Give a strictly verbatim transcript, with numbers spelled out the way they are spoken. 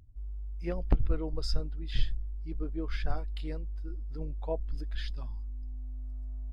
Ele preparou uma sanduíche e bebeu chá quente de um copo de cristal.